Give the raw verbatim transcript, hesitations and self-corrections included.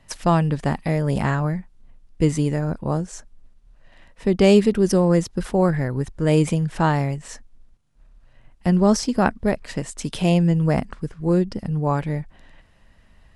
fond of that early hour, busy though it was, for David was always before her with blazing fires. And while she got breakfast he came and went with wood and water,